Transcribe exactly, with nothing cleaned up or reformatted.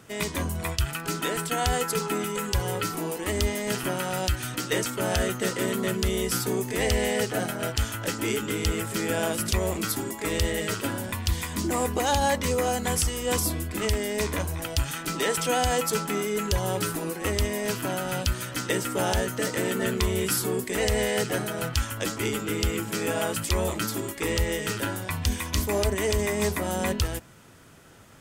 Let's try to be love forever. Let's fight the enemies together. I believe we are strong together. Nobody wanna see us together. Let's try to be love forever. Let's fight the enemies together. I believe we are strong together. Forever.